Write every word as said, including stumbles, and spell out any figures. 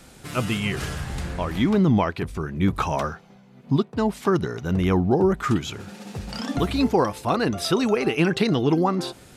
of the year. Are you in the market for a new car? Look no further than the Aurora Cruiser. Looking for a fun and silly way to entertain the little ones?